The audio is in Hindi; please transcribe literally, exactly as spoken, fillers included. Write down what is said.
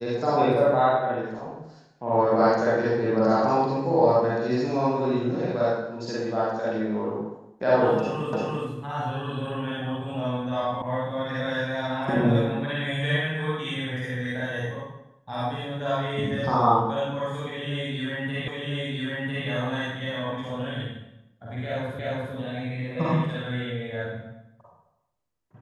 देखता हूँ, एक बार बात कर लेता हूँ और बात करके फिर बताता हूँ तुमको, और मैं भेज दूंगा उनको लिंक में, एक बार तुमसे भी बात कर लेंगे वो लोग। क्या हाँ बोलते जरूर हो? जरूर, हाँ जरूर जरूर, मैं बोल दूंगा मतलब आपको और तो और देखा जाए तो हमारे मतलब हम्म, कंपनी में एंजॉयमेंट भी होती है वैसे देखा जाए तो। आप भी मतलब अभी देखो, हाँ कल परसों के लिए इवेंट है क्या ऑर्गेनाइज किया है ऑफिस वालों ने। अभी क्या उसको क्या उसको जाने के लिए तैयारी चल रही है मेरी यार।